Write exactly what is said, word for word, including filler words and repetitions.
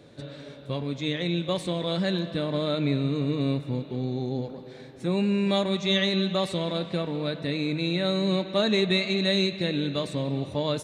فارجع البصر هل ترى من فطور ثم ارجع البصر كرتين ينقلب إليك البصر خاسئا